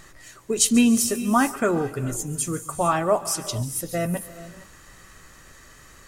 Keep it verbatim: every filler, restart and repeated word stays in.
which means that microorganisms require oxygen for their metabolism.